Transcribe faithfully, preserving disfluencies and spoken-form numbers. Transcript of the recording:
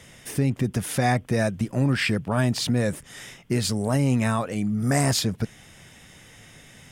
think that the fact that the ownership, Ryan Smith, is laying out a massive